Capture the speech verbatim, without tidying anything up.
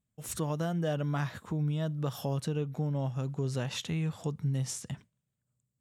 افتادن در محکومیت به خاطر گناه گذشته خود نیست.